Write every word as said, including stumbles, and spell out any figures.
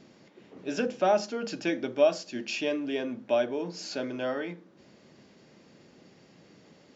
Is it faster to take the bus to Chen Lien Bible Seminary?